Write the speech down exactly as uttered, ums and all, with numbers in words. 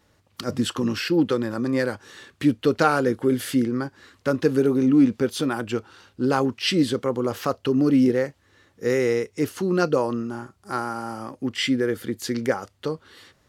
ha disconosciuto nella maniera più totale quel film, tant'è vero che lui il personaggio l'ha ucciso, proprio l'ha fatto morire, e, e fu una donna a uccidere Fritz il gatto.